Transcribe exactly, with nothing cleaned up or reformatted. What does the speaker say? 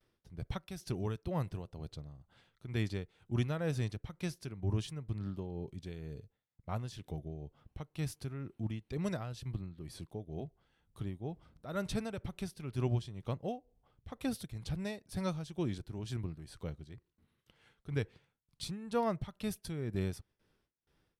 근데 팟캐스트를 오랫동안 들어왔다고 했잖아. 근데 이제 우리나라에서 이제 팟캐스트를 모르시는 분들도 이제 많으실 거고, 팟캐스트를 우리 때문에 아신 분들도 있을 거고, 그리고 다른 채널의 팟캐스트를 들어보시니까 어? 팟캐스트 괜찮네? 생각하시고 이제 들어오시는 분들도 있을 거야, 그지? 근데 진정한 팟캐스트에 대해서